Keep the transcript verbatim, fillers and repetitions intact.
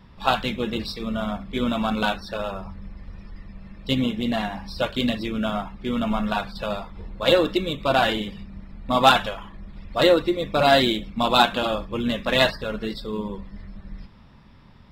फाटेको दिल सिउन पिउन मन लाग्छ तिमी बिना सकिन जिउन पिउन मन लाग्छ भयौ तिमी पराई मबाट भयौ तिमी पराई मबाट भुल्ने प्रयास गर्दैछु